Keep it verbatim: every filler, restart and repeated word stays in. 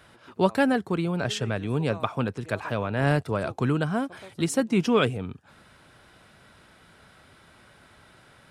وكان الكوريون الشماليون يذبحون تلك الحيوانات ويأكلونها لسد جوعهم.